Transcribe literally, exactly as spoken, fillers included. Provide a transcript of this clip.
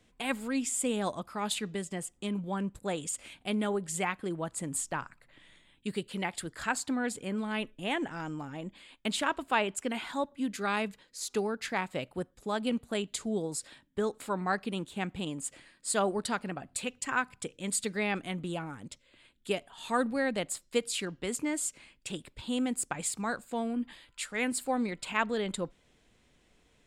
every sale across your business in one place and know exactly what's in stock. You could connect with customers inline and online. And Shopify, it's going to help you drive store traffic with plug-and-play tools built for marketing campaigns. So we're talking about TikTok to Instagram and beyond. Get hardware that fits your business, take payments by smartphone, transform your tablet into a